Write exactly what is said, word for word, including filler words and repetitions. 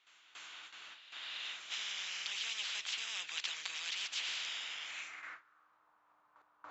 Но я не хотела об этом говорить.